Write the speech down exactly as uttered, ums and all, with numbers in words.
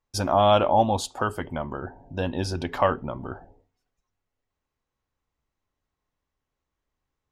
is an odd, almost perfect number, then is a Descartes number.